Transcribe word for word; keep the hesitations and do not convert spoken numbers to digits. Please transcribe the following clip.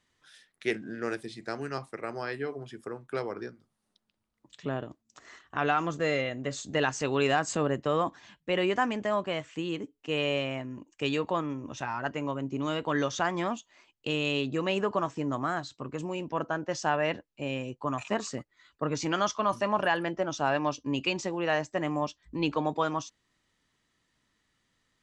que lo necesitamos y nos aferramos a ello como si fuera un clavo ardiendo. Claro. Hablábamos de, de, de la seguridad sobre todo, pero yo también tengo que decir que, que yo con, o sea, ahora tengo veintinueve, con los años eh, yo me he ido conociendo más, porque es muy importante saber eh, conocerse, porque si no nos conocemos realmente no sabemos ni qué inseguridades tenemos, ni cómo podemos